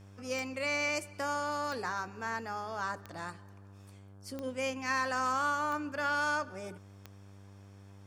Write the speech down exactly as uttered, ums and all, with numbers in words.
Bien resto la mano atrás, suben al hombro, bueno.